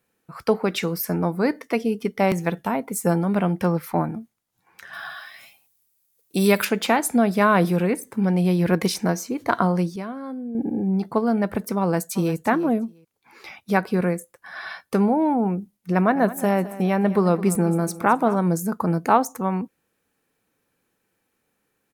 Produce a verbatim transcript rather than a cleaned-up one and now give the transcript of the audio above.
Хто хоче усиновити таких дітей, звертайтеся за номером телефону. І якщо чесно, я юрист, у мене є юридична освіта, але я ніколи не працювала з цією темою як юрист. Тому для мене це, я не була обізнана з правилами, з законодавством.